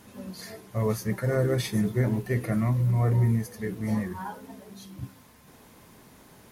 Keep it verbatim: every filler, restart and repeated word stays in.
Abo basirikare bari bashinzwe umutekano n'uwari Minisitiri w'Intebe